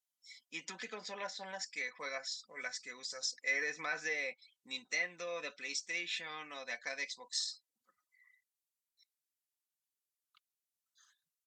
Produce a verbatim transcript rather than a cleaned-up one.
¿Y tú qué consolas son las que juegas o las que usas? ¿Eres más de Nintendo, de PlayStation o de acá de Xbox?